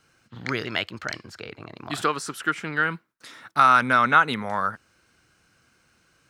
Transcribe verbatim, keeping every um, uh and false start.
really making print and skating anymore. You still have a subscription, Graham? Uh, no, not anymore.